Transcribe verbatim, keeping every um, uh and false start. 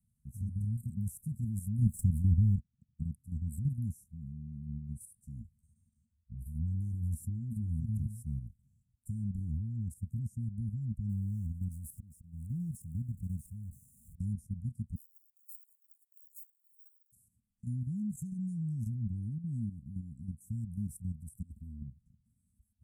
Зрозуміти, наскільки різниця в його, його зовнішності, в манері висловлюватися, тембрі голосу. Коротше, якби вам, пане Олег, був зустрівся на вулиці, ви б перейшли на інший бік і почали. І він це не зробив, і, і, і це дійсно достатньо